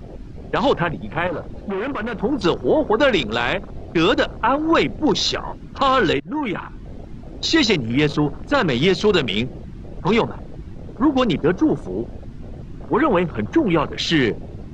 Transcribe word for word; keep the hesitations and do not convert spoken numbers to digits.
然后他离开了，有人把那童子活活的领来，得的安慰不小。哈利路亚！谢谢你，耶稣，赞美耶稣的名。朋友们，如果你得祝福，我认为很重要的是，